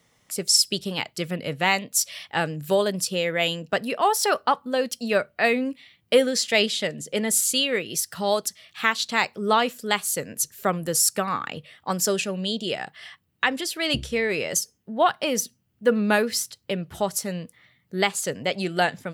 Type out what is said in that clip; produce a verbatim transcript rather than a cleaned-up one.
speaking at different events, um, volunteering, but you also upload your own illustrations in a series called hashtag Life Lessons from the Sky on social media. I'm just really curious, what is the most important lesson that you learned from